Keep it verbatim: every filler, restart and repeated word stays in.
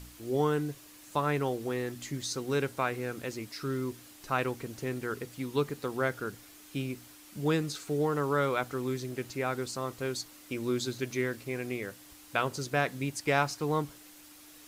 one final win to solidify him as a true title contender. If you look at the record, he wins four in a row after losing to Thiago Santos. He loses to Jared Cannonier. Bounces back, beats Gastelum.